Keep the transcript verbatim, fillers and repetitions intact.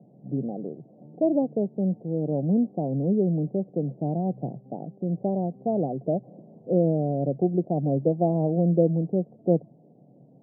din lui. Chiar dacă sunt români sau nu, ei muncesc în țara aceasta și în țara cealaltă, Republica Moldova, unde muncesc tot